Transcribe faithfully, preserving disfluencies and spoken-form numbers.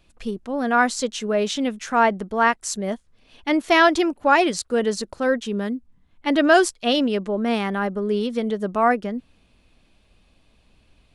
People in our situation have tried the blacksmith, and found him quite as good as a clergyman, and a most amiable man, I believe, into the bargain.